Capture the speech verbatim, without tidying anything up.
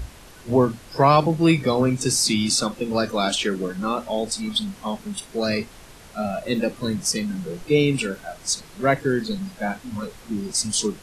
we're probably going to see something like last year where not all teams in the conference play uh, end up playing the same number of games or have the same records, and that might create some sort of